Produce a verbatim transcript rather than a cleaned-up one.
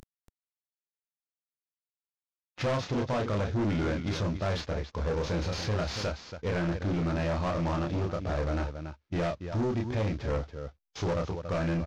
Charles tuli paikalle hyllyen ison päistärikkohevosensa selässä eräänä kylmänä ja harmaana iltapäivänä, ja Rudy Painter, suoratukkainen,